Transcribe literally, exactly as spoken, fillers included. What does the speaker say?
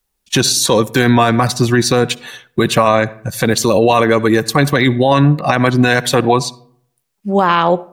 just sort of doing my master's research, which I finished a little while ago. But yeah, twenty twenty-one, I imagine the episode was. Wow.